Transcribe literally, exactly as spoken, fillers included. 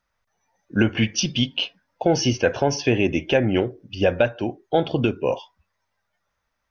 Le plus typique consiste à transférer des camions via bateau entre deux ports.